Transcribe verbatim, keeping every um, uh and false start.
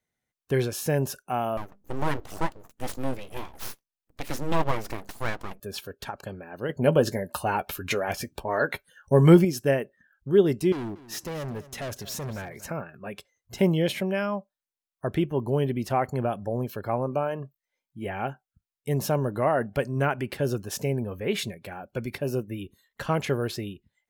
there's a sense of the more important this movie is. Because nobody's going to clap like this for Top Gun Maverick. Nobody's going to clap for Jurassic Park or movies that really do stand the test of cinematic time. Like ten years from now, are people going to be talking about Bowling for Columbine? Yeah, in some regard, but not because of the standing ovation it got, but because of the controversy